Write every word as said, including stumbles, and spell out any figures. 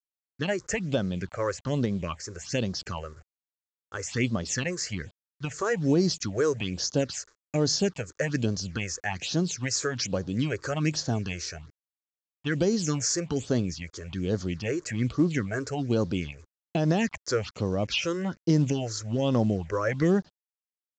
Then I tick them in the corresponding box in the settings column. I save my settings here. The five ways to well-being steps are a set of evidence-based actions researched by the New Economics Foundation. They're based on simple things you can do every day to improve your mental well-being. An act of corruption involves one or more bribery,